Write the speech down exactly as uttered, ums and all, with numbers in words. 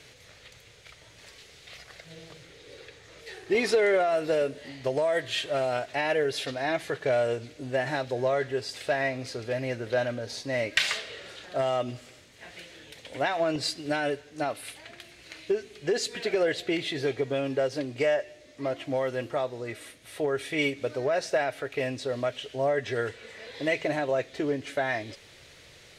These are uh, the, the large uh, adders from Africa that have the largest fangs of any of the venomous snakes. Um, that one's not, not this particular species of gaboon doesn't get much more than probably four feet, but the West Africans are much larger, and they can have like two inch fangs.